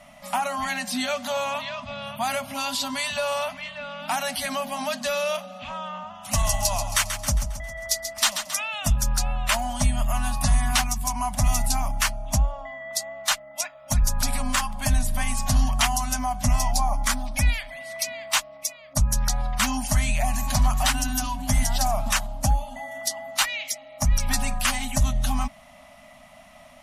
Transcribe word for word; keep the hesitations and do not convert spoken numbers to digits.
I done ran into your girl. Why the plug show me love? I done came up on my dub. Plug walk. I don't even understand how the fuck my plug talk. Pick him up in his face, cool. I don't let my plug walk. New freak had to come out of the little bitch off. fifty K, you could come and